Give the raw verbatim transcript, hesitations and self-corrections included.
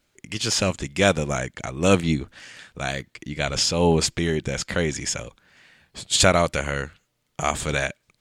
get yourself together. Like, I love you. Like, you got a soul, a spirit that's crazy. So shout out to her uh, for that.